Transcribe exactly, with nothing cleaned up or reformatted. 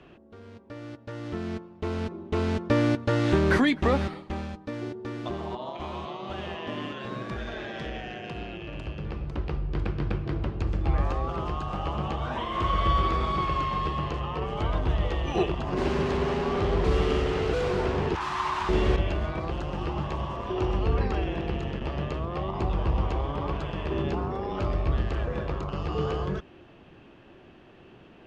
Creep, bro.